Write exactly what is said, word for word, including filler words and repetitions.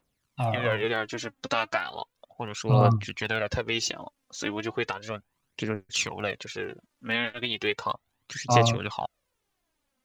啊有点有点就是不大敢了，或者说啊就觉得有点太危险了，所以我就会打这种这种球类，就是没人跟你对抗，就是接啊！球就好。